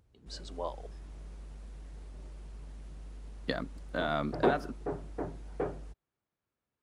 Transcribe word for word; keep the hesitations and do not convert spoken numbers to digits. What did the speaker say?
as well. Yeah, um, and that's